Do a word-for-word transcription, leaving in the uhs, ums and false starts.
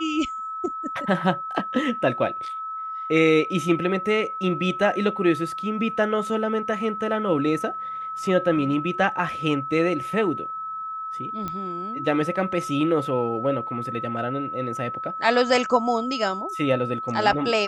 Tal cual. Eh, y simplemente invita, y lo curioso es que invita no solamente a gente de la nobleza, sino también invita a gente del feudo, ¿sí? Ujú. Llámese campesinos o, bueno, como se le llamaran en, en esa época, A los del común, digamos, sí, a los del a común. la No, plebe.